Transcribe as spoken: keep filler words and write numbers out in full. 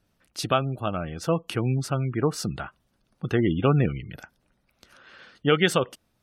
지방 관하에서 경상비로 쓴다. 뭐 되게 이런 내용입니다. 여기서